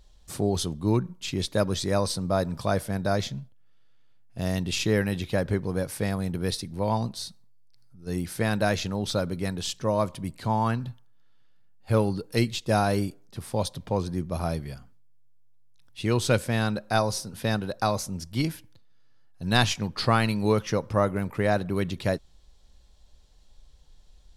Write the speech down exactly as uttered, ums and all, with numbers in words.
force of good. She established the Alison Baden Clay Foundation and to share and educate people about family and domestic violence. The foundation also began to strive to be kind, held each day to foster positive behaviour. She also found Alison, founded Alison's Gift, a national training workshop program created to educate